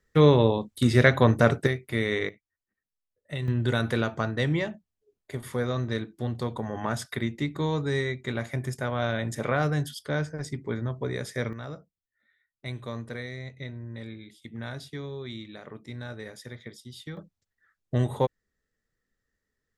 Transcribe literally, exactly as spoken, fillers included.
Yo quisiera contarte que en durante la pandemia, que fue donde el punto como más crítico de que la gente estaba encerrada en sus casas y, pues, no podía hacer nada, encontré en el gimnasio y la rutina de hacer ejercicio un hobby